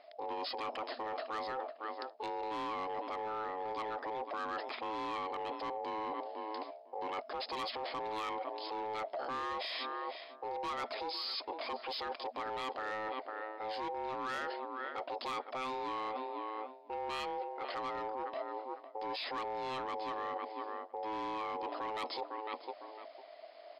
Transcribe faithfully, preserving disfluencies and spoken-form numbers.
La constellation familiale qui approche, libératrice et propulsée par l'arbre, je dirais, appliqué à taille humaine à travers un groupe de soignants, on va dire, des problématiques.